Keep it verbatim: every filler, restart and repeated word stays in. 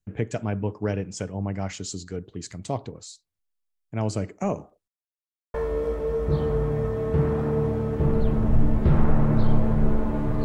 picked up my book, read it, and said, oh my gosh, this is good. Please come talk to us. And I was like, oh.